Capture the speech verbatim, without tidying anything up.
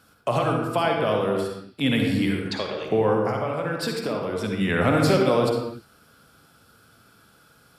one hundred five dollars in a year. Totally. Or how about one hundred six dollars in a year, one hundred seven dollars?